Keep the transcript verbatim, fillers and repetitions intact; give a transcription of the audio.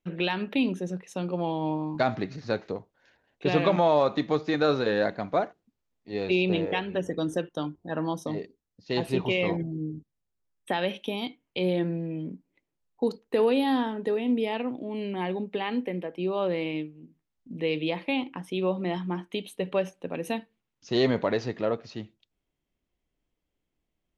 Los glampings, esos que son como... Camplix, exacto. Que son Claro. como tipos tiendas de acampar. Y Sí, me este, encanta ese concepto, hermoso. eh, sí, sí, Así que, justo. mm, ¿sabes qué? Em, jus- te voy a, te voy a enviar un, algún plan tentativo de, de viaje, así vos me das más tips después, ¿te parece? Sí, me parece, claro que sí.